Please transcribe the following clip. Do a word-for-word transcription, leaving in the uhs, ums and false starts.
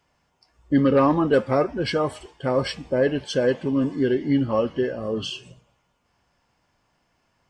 Im Rahmen der Partnerschaft tauschten beide Zeitungen ihre Inhalte aus.